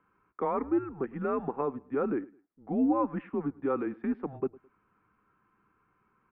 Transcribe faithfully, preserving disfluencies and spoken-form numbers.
Carmel महिला महाविद्यालय गोवा विश्वविद्यालय से संबद्ध